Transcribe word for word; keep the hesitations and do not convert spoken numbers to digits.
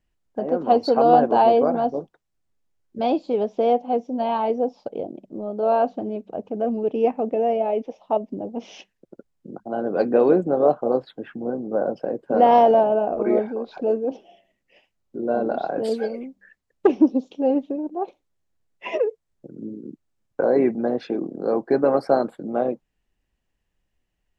فانت ايوه، ما هو تحس لو اصحابنا انت هيبقوا في عايز مطارح مثلا. برضه. ماشي، بس هي تحس ان هي عايزة ص- يعني الموضوع عشان يبقى كده مريح وكده هي عايزة صحابنا بس. احنا هنبقى اتجوزنا بقى خلاص، مش مهم بقى ساعتها. لا لا لا، مريح برضه مش والحاجات دي. لازم. لا لا، مش عادي. لازم. مش لازم، لا. طيب ماشي، لو كده مثلا في دماغك